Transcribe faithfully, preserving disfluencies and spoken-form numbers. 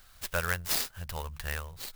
Veterans had told him tales.